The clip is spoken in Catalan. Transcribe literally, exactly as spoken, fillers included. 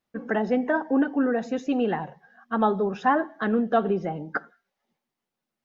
Presenta una coloració similar, amb el dorsal en un to grisenc.